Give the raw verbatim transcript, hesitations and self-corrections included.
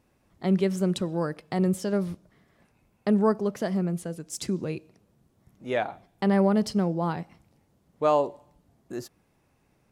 and gives them to Rourke. And instead of, and Rourke looks at him and says, it's too late. Yeah. And I wanted to know why. Well, this